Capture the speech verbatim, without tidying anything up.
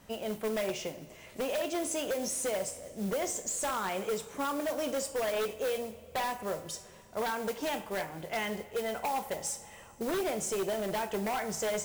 information. The agency insists this sign is prominently displayed in bathrooms, around the campground, and in an office. We didn't see them, and Doctor Martin says